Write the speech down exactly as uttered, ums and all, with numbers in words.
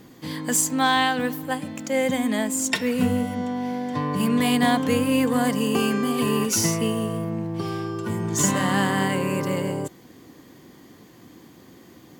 a smile reflected in a stream. He may not be what he may seem inside it.